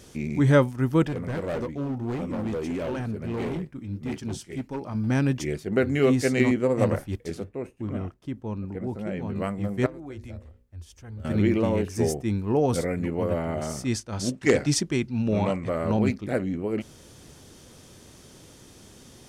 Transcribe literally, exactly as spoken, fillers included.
We have reverted back to the old way in which land belonging to indigenous people are managed. Is not enough yet. We will keep on working on evaluating and strengthening the existing laws in order to assist us to participate more economically.